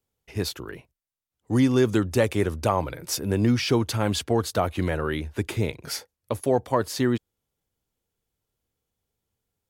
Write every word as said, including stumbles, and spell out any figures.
history. Relive their decade of dominance in the new Showtime sports documentary, The Kings, a four-part series